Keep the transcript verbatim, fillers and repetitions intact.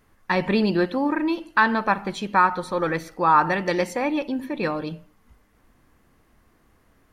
Ai primi due turni hanno partecipato solo le squadre delle serie inferiori.